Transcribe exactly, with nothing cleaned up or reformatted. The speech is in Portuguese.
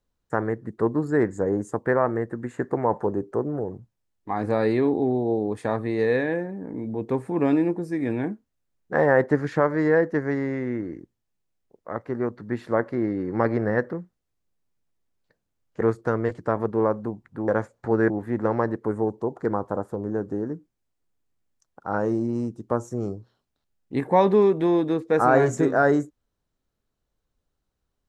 Pensamento de todos eles. Aí só pela mente o bicho ia tomar o poder de todo mundo. Mas aí o, o Xavier botou furando e não conseguiu, né? É, aí teve o Xavier, aí teve aquele outro bicho lá que, o Magneto, que trouxe também, que tava do lado do, do era poder do vilão, mas depois voltou, porque mataram a família dele. Aí, tipo assim. E qual do, do- dos Aí, personagens se- do... aí